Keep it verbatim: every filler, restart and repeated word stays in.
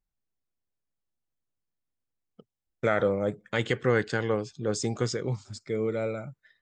Claro, hay, hay que aprovechar los, los cinco segundos que dura la,